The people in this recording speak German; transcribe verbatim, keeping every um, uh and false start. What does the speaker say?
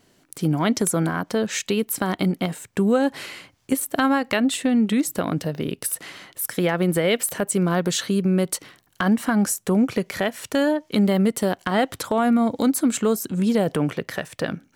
Die neunte Sonate steht zwar in F-Dur, ist aber ganz schön düster unterwegs. Scriabin selbst hat sie mal beschrieben mit anfangs dunkle Kräfte, in der Mitte Albträume und zum Schluss wieder dunkle Kräfte.